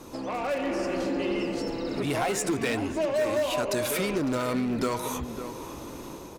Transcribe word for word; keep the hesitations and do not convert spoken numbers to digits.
Wie heißt du denn? Ich hatte viele Namen, doch...